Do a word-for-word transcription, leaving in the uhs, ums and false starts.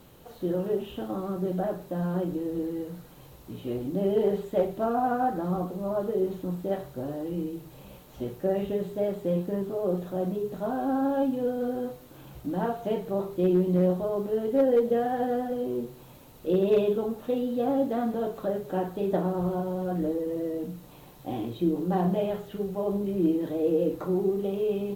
Sur le champ de bataille, je ne sais pas l'endroit de son cercueil. Ce que je sais, c'est que votre mitraille m'a fait porter une robe de deuil. Et l'on priait dans notre cathédrale. Un jour ma mère sous vos murs est coulée.